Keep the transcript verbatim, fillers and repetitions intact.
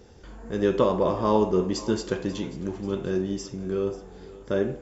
and they will talk about how the business strategic movement every single time